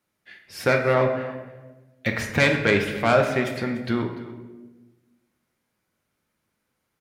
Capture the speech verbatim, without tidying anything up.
Several extent-based file systems do.